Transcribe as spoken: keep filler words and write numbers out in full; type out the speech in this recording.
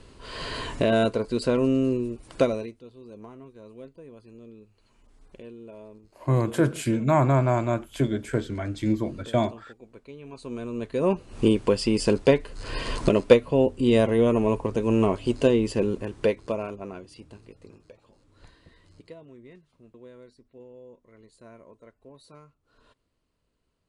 Eh, traté de usar un taladrito esos de mano que das vuelta y va haciendo el, el, ah, el嗯，这 hoyo 只 hacia 那那那那这个确实蛮惊悚的，pero 像 está un poco pequeño, más o menos me quedó. Y pues sí hice el peck, bueno, peck hole, y arriba nomás lo corté con una navajita y hice el, el peck para la navecita que tiene un peck hole. Y queda muy bien. Voy a ver si puedo realizar otra cosa.